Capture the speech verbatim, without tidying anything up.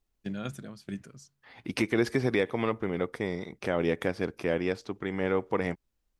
Si no, estaríamos fritos. ¿Y qué crees que sería como lo primero que, que habría que hacer? ¿Qué harías tú primero, por ejemplo?